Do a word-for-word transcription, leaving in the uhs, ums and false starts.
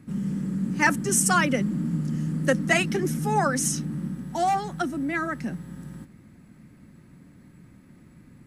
have decided that they can force all of America